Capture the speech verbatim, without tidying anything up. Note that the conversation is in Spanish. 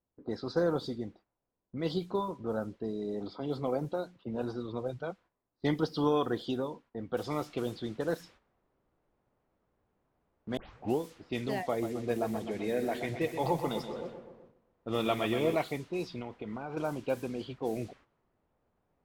Que sucede lo siguiente. México durante los años noventa, finales de los noventa, siempre estuvo regido en personas que ven su interés. México, siendo un país donde la mayoría de la gente, ojo con esto, donde la mayoría de la gente, sino que más de la mitad de México, un